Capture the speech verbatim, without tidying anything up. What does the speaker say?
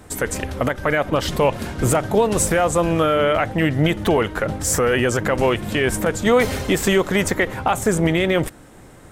статье. Однако понятно, что закон связан отнюдь не только с языковой статьей и с ее критикой, а с изменением